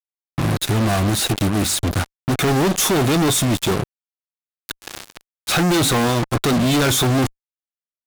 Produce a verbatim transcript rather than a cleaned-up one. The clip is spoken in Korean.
제가 마음을 새기고 있습니다. 결국은 추억의 모습이죠. 살면서 어떤 이해할 수 없는